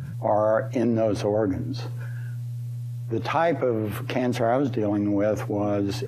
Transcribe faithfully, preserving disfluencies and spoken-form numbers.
are in those organs. The type of cancer I was dealing with was